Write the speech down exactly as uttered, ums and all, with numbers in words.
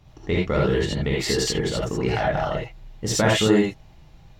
big brothers and big sisters of the Lehigh Valley, especially